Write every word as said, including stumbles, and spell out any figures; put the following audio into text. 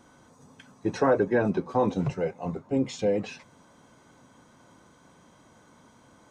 He tried again to concentrate on the pink shades.